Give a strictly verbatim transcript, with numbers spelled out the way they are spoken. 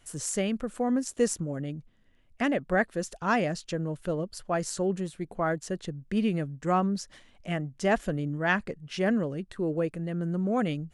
It's the same performance this morning. And at breakfast, I asked General Phillips why soldiers required such a beating of drums and deafening racket generally to awaken them in the morning.